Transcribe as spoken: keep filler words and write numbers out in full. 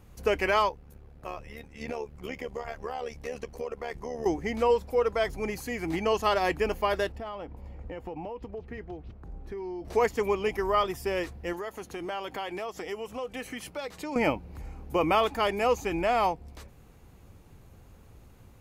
stuck it out. Uh, you, you know, Lincoln Riley is the quarterback guru. He knows quarterbacks when he sees them. He knows how to identify that talent. And for multiple people to question what Lincoln Riley said in reference to Malachi Nelson, it was no disrespect to him. But Malachi Nelson now